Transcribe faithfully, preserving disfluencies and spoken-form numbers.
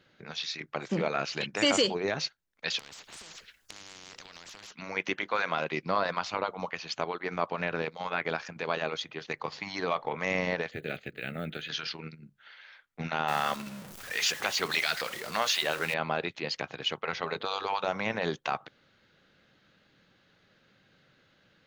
no sé si parecido a las lentejas sí, sí. judías. Eso. Bueno, eso es muy típico de Madrid, ¿no? Además ahora como que se está volviendo a poner de moda que la gente vaya a los sitios de cocido, a comer, etcétera, etcétera, ¿no? Entonces eso es un... Una, es casi obligatorio, ¿no? Si has venido a Madrid tienes que hacer eso, pero sobre todo luego también el tap.